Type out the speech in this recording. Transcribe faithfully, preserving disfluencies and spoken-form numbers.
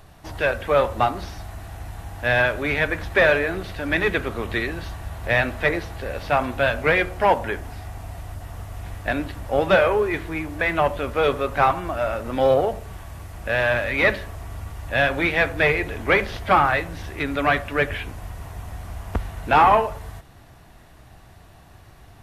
Uh, twelve months, uh, we have experienced many difficulties and faced uh, some uh, grave problems. And although if we may not have overcome uh, them all, uh, yet uh, we have made great strides in the right direction. Now,